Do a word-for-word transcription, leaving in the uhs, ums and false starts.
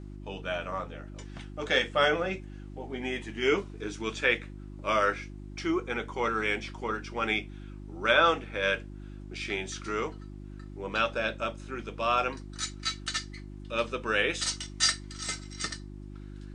hold that on there. Okay, finally, what we need to do is we'll take our two and a quarter inch quarter twenty round head machine screw. We'll mount that up through the bottom of the brace.